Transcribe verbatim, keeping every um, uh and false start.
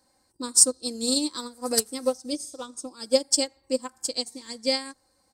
masuk ini, alangkah baiknya Bos Bis langsung aja chat pihak C S-nya aja.